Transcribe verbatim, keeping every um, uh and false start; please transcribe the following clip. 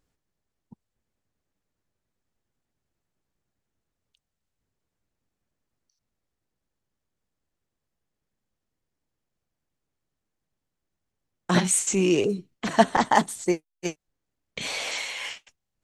Ay, sí. Sí.